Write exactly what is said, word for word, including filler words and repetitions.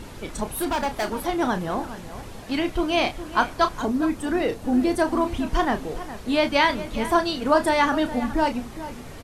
접수받았다고 설명하며 이를 통해 악덕 건물주를 공개적으로 비판하고 이에 대한 개선이 이루어져야 함을 공표하기